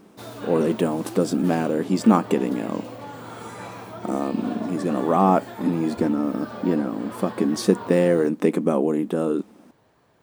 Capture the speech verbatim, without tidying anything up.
or they don't. It doesn't matter. He's not getting out. Um, he's gonna rot, and he's gonna, you know, fucking sit there and think about what he does.